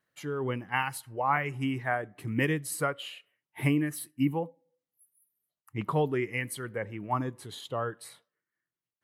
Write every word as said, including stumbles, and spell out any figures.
Sure, when asked why he had committed such heinous evil, he coldly answered that he wanted to start